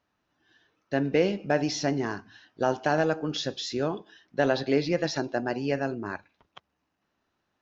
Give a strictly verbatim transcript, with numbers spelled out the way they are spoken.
També va dissenyar l'altar de la Concepció de l'església de Santa Maria del Mar.